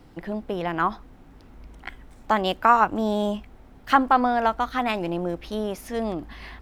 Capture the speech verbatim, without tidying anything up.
ครึ่งปีแล้วเนาะตอนนี้ก็มีคำประเมินแล้วก็คะแนนอยู่ในมือพี่ซึ่ง